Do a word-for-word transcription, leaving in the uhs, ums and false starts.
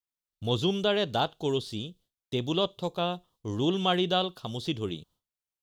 মজুমদাৰে দাঁত কৰচি টেবুলত থকা ৰুলমাৰিডাল খামুচি ধৰি